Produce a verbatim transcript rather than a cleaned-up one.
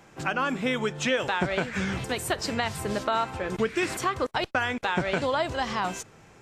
And I'm here with Jill. Barry, to make such a mess in the bathroom. With this tackle, bang, Barry, all over the house.